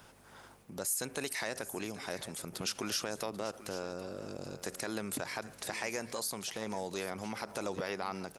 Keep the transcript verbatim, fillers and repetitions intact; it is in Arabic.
بس انت ليك حياتك وليهم حياتهم، فانت مش كل شويه تقعد بقى ت- تتكلم في حد في حاجه انت اصلا مش لاقي مواضيع. يعني هم حتى لو بعيد عنك